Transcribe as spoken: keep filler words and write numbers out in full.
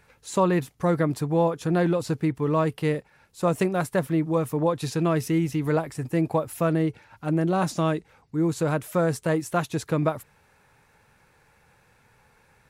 solid programme to watch. I know lots of people like it, so I think that's definitely worth a watch. It's a nice, easy, relaxing thing, quite funny. And then last night we also had First Dates. That's just come back.